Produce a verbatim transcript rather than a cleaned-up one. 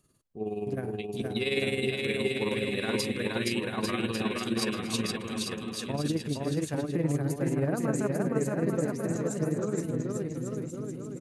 o X Y, pero por lo general siempre era hablando de quince por ciento. Oye, qué interesante, me gustaría más